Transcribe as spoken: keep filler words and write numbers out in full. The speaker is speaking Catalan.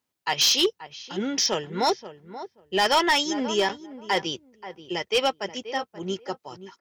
Així, en un sol mot, la dona índia ha dit: la teva petita bonica pota.